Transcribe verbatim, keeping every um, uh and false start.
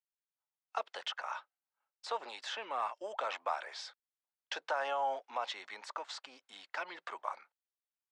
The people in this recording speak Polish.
Apteczka. Co w niej trzyma Łukasz Barys? Czytają Maciej Więckowski i Kamil Pruban.